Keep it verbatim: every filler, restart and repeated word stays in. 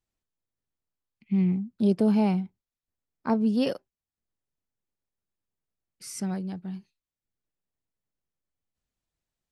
हम्म, ये तो है। अब ये समझना पड़ेगा।